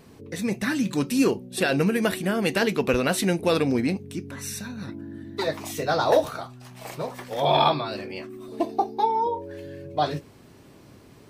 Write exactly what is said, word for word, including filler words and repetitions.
Es metálico, tío. O sea, no me lo imaginaba metálico. Perdonad si no encuadro muy bien. ¡Qué pasada! Será la hoja, ¿no? ¡Oh, madre mía! Vale.